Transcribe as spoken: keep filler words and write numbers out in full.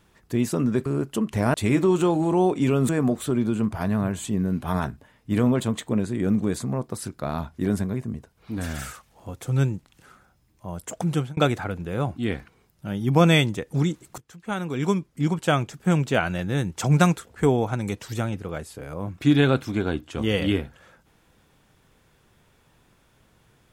돼 있었는데 그 좀 대안 제도적으로 이런 소의 목소리도 좀 반영할 수 있는 방안 이런 걸 정치권에서 연구했으면 어떻을까 이런 생각이 듭니다. 네, 어, 저는 어, 조금 좀 생각이 다른데요. 예. 어, 이번에 이제 우리 투표하는 거 일곱 일곱 장 투표용지 안에는 정당 투표하는 게 두 장이 들어가 있어요. 비례가 두 개가 있죠. 예. 예.